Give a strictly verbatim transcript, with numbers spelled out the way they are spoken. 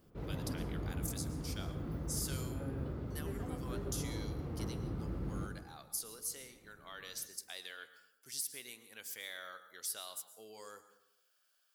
by the time you're at a physical show. So now we're going to move on to getting the word out. So let's say you're an artist that's either participating in a fair yourself or